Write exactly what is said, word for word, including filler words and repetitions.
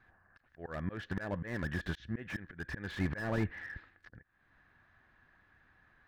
for uh, most of Alabama, just a smidgen for the Tennessee Valley.